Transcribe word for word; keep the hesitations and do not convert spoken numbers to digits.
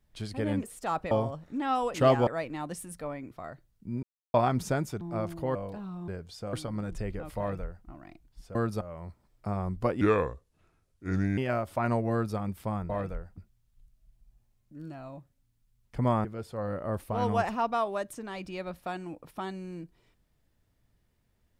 Just get in. Stop it. Oh, no, trouble yeah, right now. This is going far. No, I'm sensitive. Oh. Of course. Oh. So, so I'm going to take it okay. farther. All right. So words. Oh, um, but yeah. Any uh, final words on fun? Farther. No. Come on, give us our our final. Well, what? How about what's an idea of a fun fun?